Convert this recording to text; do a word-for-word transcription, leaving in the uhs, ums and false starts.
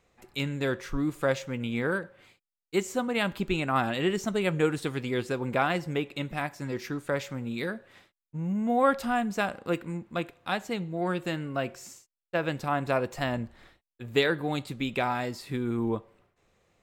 in their true freshman year, it's somebody I'm keeping an eye on. It is something I've noticed over the years that when guys make impacts in their true freshman year, more times out, like like I'd say more than like seven times out of ten, they're going to be guys who